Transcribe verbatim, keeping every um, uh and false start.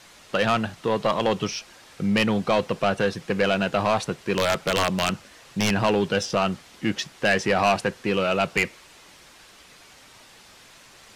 tai ihan tuolta aloitusmenun kautta pääsee sitten vielä näitä haastetiloja pelaamaan niin halutessaan yksittäisiä haastetiloja läpi.